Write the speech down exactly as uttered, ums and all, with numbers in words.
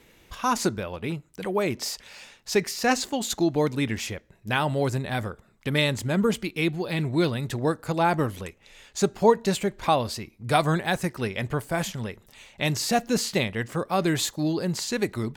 possibility that awaits. Successful school board leadership, now more than ever, demands members be able and willing to work collaboratively, support district policy, govern ethically and professionally, and set the standard for other school and civic groups